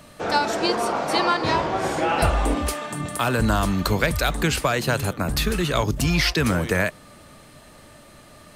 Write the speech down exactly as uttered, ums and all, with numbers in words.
Da spielt Tillmann ja. ja. Alle Namen korrekt abgespeichert hat natürlich auch die Stimme der